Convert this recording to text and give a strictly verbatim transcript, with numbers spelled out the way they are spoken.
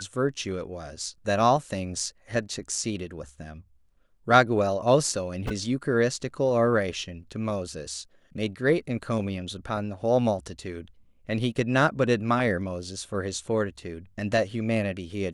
virtue it was that all things had succeeded with them. Raguel also, in his Eucharistical oration to Moses, made great encomiums upon the whole multitude, and he could not but admire Moses for his fortitude, and that humanity he had